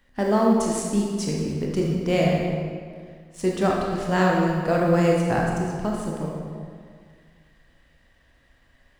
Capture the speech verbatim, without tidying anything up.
I longed to speak to you, but didn't dare, so dropped the flowers and got away as fast as possible.